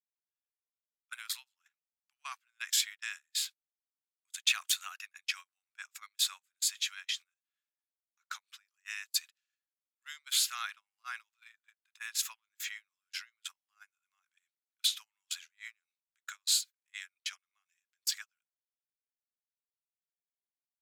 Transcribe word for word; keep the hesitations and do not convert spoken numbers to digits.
And it was lovely. But what happened in the next few days was a chapter that I didn't enjoy one bit. I found myself in a situation that I completely hated. Rumours started online over the, the, the days following the funeral. There was rumours online that there might be a Stone Roses reunion because he and John and Manny had been together.